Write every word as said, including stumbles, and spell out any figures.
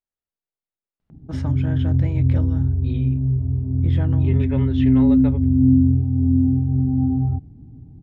Já, já tem aquela. E, e já não. E a nível nacional acaba.